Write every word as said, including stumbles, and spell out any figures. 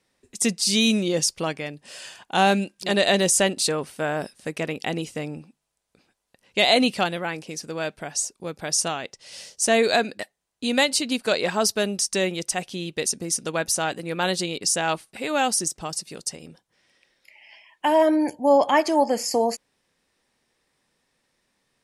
It's a genius plugin, um, and an essential for, for getting anything, yeah, any kind of rankings for the WordPress WordPress site. So um, you mentioned you've got your husband doing your techie bits and pieces of the website, then you're managing it yourself. Who else is part of your team? Um, well, I do all the source